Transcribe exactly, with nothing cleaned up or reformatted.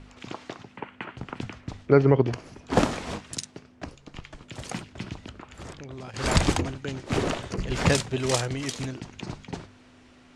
لازم اخده. والله العظيم البنك الكذب الوهمي ابن ال...